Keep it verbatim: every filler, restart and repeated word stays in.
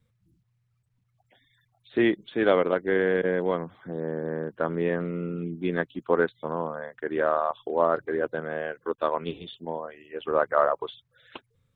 Sí, sí, la verdad que, bueno, eh, también vine aquí por esto, ¿no? Eh, quería jugar, quería tener protagonismo y es verdad que ahora, pues,